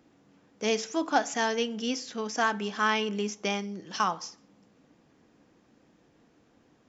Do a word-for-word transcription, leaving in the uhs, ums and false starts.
there is food court selling Ghee Thosai behind Liston's house